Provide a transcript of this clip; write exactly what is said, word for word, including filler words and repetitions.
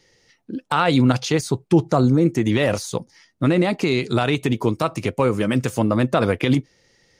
hai un accesso totalmente diverso. Non è neanche la rete di contatti, che poi ovviamente è fondamentale, perché lì